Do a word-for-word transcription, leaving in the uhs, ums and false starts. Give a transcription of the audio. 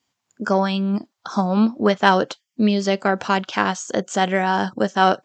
going home without music or podcasts, et cetera, without